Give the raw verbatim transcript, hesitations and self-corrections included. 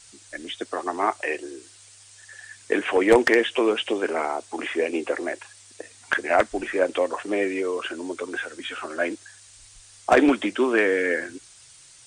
en este programa el, el follón que es todo esto de la publicidad en Internet. En general, publicidad en todos los medios, en un montón de servicios online. Hay multitud de,